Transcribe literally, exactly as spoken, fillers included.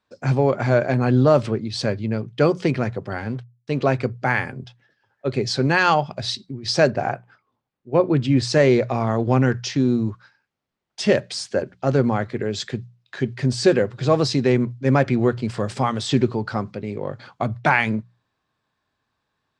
have, and I loved what you said, you know, don't think like a brand, think like a band. Okay, so now we said that, what would you say are one or two tips that other marketers could could consider? Because obviously they they might be working for a pharmaceutical company or a bank,